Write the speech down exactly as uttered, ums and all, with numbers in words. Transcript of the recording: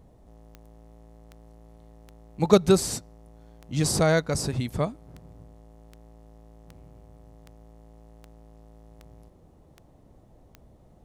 मुक़द्दस यशाया का सहीफ़ा